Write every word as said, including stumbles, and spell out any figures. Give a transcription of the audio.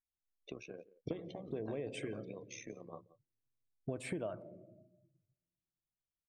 就是所以山对，我也去了，你有去了吗？我去了，